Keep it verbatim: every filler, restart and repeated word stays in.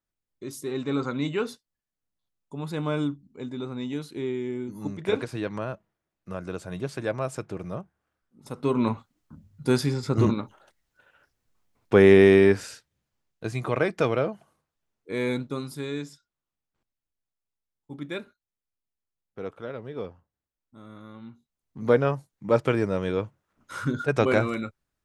este, el de los anillos. ¿Cómo se llama el, el de los anillos? Eh, Mm, creo que ¿Júpiter? se llama. No, el de los anillos se llama Saturno. Saturno. Entonces sí es Mm, Saturno. Pues es incorrecto, bro. Eh, entonces, Júpiter. Pero claro, amigo. Am, Bueno, vas perdiendo, amigo. Te Bueno, toca. bueno.